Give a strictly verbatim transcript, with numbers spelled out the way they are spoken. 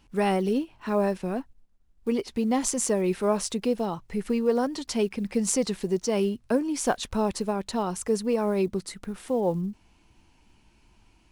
Rarely, however, will it be necessary for us to give up if we will undertake and consider for the day only such part of our task as we are able to perform.